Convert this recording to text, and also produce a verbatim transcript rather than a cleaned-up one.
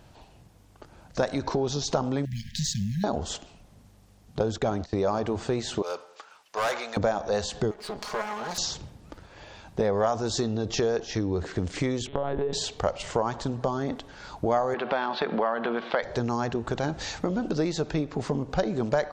that you cause a stumbling block to someone else. Those going to the idol feast were bragging about their spiritual prowess. There were others in the church who were confused by this, perhaps frightened by it, worried about it, worried of the effect an idol could have. Remember, these are people from a pagan background